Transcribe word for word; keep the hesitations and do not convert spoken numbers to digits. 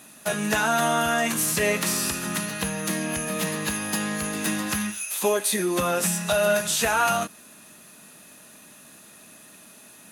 Nine, six. For to us a child